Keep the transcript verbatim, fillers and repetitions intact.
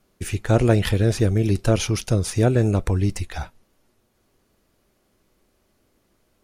Justificar la injerencia militar sustancial en la política.